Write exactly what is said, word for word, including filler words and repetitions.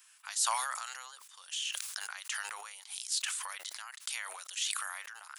I saw her underlip push, and I turned away in haste, for I did not care whether she cried or not.